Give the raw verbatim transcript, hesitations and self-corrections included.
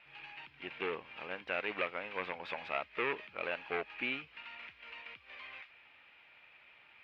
gitu. Kalian cari belakangnya nol nol satu, kalian copy,